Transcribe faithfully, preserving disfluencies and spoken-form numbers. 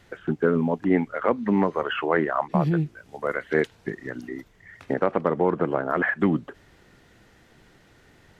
السنتين الماضيين غض النظر شوي عن بعض الممارسات يلي يعني تعتبر بوردر لاين على الحدود